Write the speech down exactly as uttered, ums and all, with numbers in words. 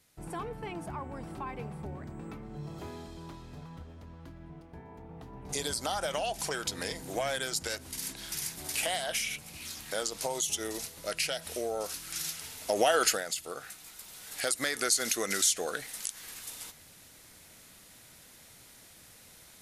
Some things are worth fighting for. It is not at all clear to me why it is that cash, as opposed to a check or a wire transfer, has made this into a news story.